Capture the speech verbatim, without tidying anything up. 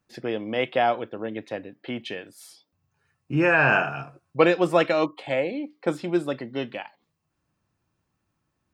basically a make out with the ring attendant, Peaches. Yeah. But it was like okay, because he was like a good guy.